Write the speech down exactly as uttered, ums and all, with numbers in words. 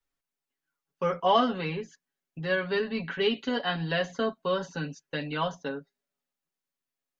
For always there will be greater and lesser persons than yourself.